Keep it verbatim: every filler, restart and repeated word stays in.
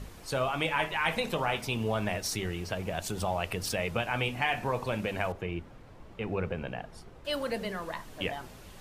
So, I mean, I, I think the right team won that series, I guess, is all I could say. But, I mean, had Brooklyn been healthy, it would have been the Nets. It would have been a wrap for yeah. them.